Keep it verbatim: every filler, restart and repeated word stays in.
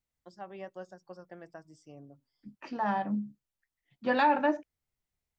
No sabía todas estas cosas que me estás diciendo. Claro. Yo la verdad es